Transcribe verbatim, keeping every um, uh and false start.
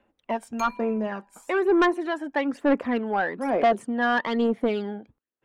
It's nothing that's... It was a message that said thanks for the kind words. Right. That's not anything